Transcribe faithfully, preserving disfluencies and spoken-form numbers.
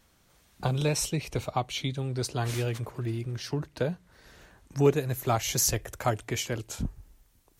Anlässlich der Verabschiedung des langjährigen Kollegen Schulte wurde eine Flasche Sekt kaltgestellt.